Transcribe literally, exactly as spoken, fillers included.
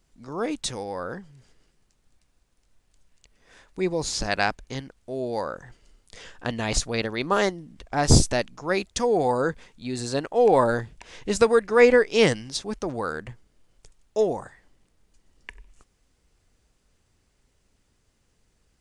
greater, we will set up an or. A nice way to remind us that greater uses an or is the word greater ends with the word or.